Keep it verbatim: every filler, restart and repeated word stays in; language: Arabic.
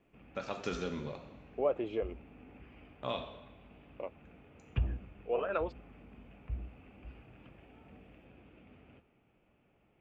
دخلت الجيم بقى. وقت الجيم. اه اه والله انا بص